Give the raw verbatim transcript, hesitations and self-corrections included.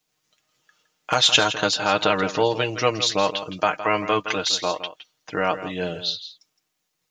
Assjack has had a revolving drum slot and background vocalist slot throughout the years.